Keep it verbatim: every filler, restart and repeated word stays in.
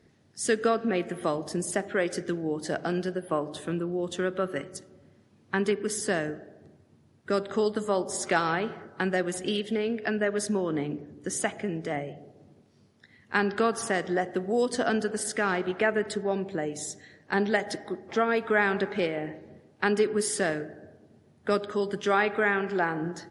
So God made the vault and separated the water under the vault from the water above it. And it was so. God called the vault sky, and there was evening and there was morning, the second day. And God said, "Let the water under the sky be gathered to one place, and let dry ground appear." And it was so. God called the dry ground land,